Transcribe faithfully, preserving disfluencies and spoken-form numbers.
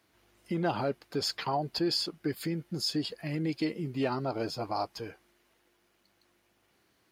Innerhalb des Countys befinden sich einige Indianerreservate.